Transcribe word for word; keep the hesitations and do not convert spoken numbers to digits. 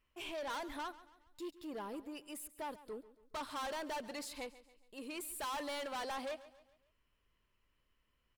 ਹੈਰਾਨ ਹਾਂ ਕੀ ਕਿਰਾਏ ਦੇ ਇਸ ਘਰ ਤੋਂ ਪਹਾੜਾਂ ਦਾ ਦ੍ਰਿਸ਼ ਹੈ। ਇਹ ਸਾਹ ਲੈਣ ਵਾਲਾ ਹੈ!